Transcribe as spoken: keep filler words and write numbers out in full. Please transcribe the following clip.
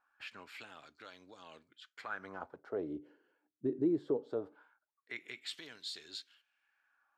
national flower growing wild, climbing up a tree. Th these sorts of experiences